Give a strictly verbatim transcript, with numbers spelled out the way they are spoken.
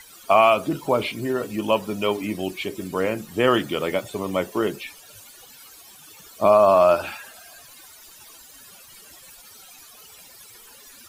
Uh, good question here. You love the No Evil chicken brand. Very good. I got some in my fridge. Uh,